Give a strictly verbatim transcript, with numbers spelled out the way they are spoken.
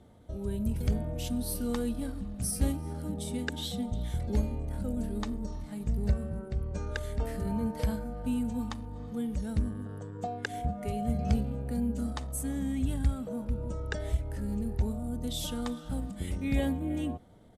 为你付出所有，最后却是我投入太多。可能他比我温柔，给了你更多自由。可能我的守候让你